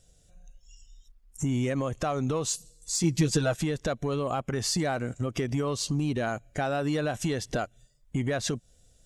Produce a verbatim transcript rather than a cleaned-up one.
y hemos estado en dos sitios de la fiesta, puedo apreciar lo que Dios mira cada día en la fiesta y ve a su